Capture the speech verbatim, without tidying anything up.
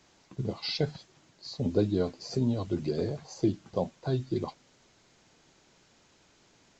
Leurs chefs sont d'ailleurs des seigneurs de guerre, s'étant taillé leur